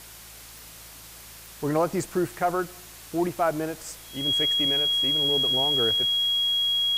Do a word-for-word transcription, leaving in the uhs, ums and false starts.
We're going to let these proof covered forty-five minutes, even sixty minutes, even a little bit longer if it's